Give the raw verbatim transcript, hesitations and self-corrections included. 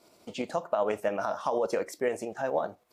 Did you talk about with them how, how was your experience in Taiwan?